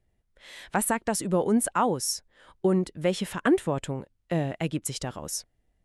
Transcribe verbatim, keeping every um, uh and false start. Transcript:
Was sagt das über uns aus? Und welche Verantwortung äh, ergibt sich daraus?